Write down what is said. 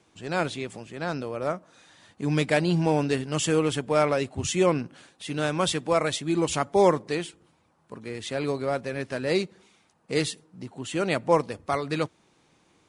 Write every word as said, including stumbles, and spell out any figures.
funcionar, sigue funcionando, ¿verdad? Es un mecanismo donde no solo se puede dar la discusión, sino además se pueda recibir los aportes, porque si algo que va a tener esta ley es discusión y aportes. De los